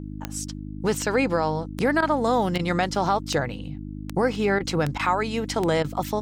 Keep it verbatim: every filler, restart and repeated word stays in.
With Cerebral, you're not alone in your mental health journey. We're here to empower you to live a full